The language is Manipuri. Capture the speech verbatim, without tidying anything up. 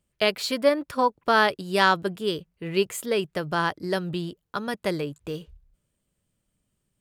ꯑꯦꯛꯁꯤꯗꯦꯟꯠ ꯊꯣꯛꯄ ꯌꯥꯕꯒꯤ ꯔꯤꯁꯛ ꯂꯩꯇꯕ ꯂꯝꯕꯤ ꯑꯃꯇ ꯂꯩꯇꯦ꯫